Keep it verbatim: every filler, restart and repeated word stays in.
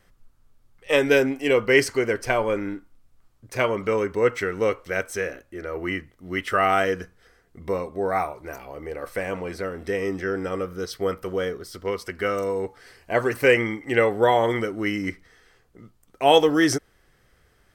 And then, you know, basically they're telling telling Billy Butcher, look, that's it. You know, we we tried, but we're out now. I mean, our families are in danger. None of this went the way it was supposed to go. Everything, you know, wrong that we, all the reasons